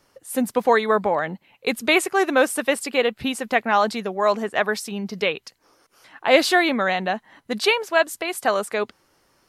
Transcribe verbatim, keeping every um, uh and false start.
since before you were born. It's basically the most sophisticated piece of technology the world has ever seen to date. I assure you, Miranda, the James Webb Space Telescope